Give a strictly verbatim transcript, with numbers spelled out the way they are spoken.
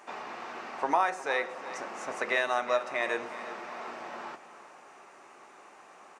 For my sake, since again I'm left-handed,